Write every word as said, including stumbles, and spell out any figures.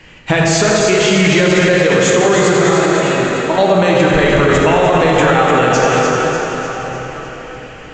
Had such issues yesterday. There were stories about it in all the major papers, all the major outlets.